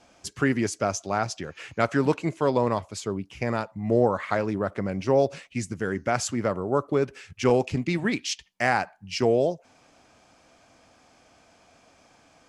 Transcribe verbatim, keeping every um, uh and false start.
his previous best last year. Now, if you're looking for a loan officer, we cannot more highly recommend Joel. He's the very best we've ever worked with. Joel can be reached at Joel